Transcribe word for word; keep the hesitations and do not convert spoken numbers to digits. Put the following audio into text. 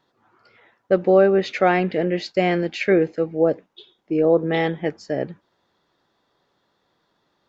The boy was trying to understand the truth of what the old man had said.